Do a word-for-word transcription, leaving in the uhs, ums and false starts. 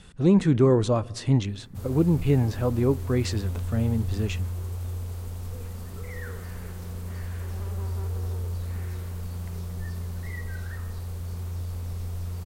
The lean-to door was off its hinges, but wooden pins held the oak braces of the frame in position.